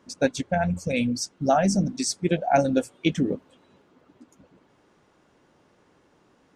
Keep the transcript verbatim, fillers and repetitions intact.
that Japan claims lies on the disputed island of Iturup.